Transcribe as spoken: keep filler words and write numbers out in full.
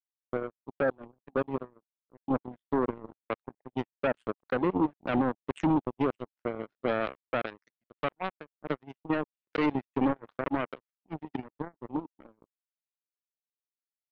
управление дебатировать эту историю, поскольку есть старшее поколение, оно почему-то держится за старые какие-то форматы, разъяснять прелести новых форматов, ну, видимо, долго, ну,